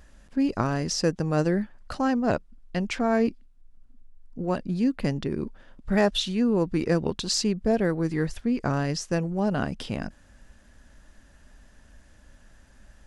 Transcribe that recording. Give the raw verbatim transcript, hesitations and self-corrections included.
Three Eyes, said the mother, climb up and try what you can do. Perhaps you will be able to see better with your three eyes than One Eye can.